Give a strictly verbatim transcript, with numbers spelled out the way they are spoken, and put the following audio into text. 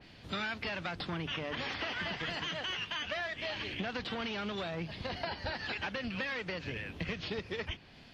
Oh, I've got about twenty kids. Very busy. Another twenty on the way. I've been very busy.